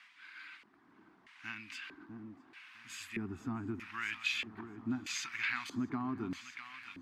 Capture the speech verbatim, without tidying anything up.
And, and this is the other side of the bridge, and that's a house and a garden.